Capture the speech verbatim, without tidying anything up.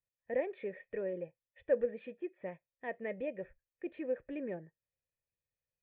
Раньше их строили, чтобы защититься от набегов кочевых племен.